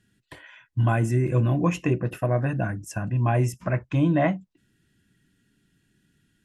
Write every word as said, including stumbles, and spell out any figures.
Mas eu não gostei, para te falar a verdade, sabe? Mas para quem, né,